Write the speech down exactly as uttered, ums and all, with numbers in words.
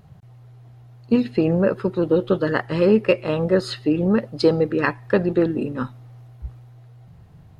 Il film fu prodotto dalla Erich Engels Film GmbH di Berlino.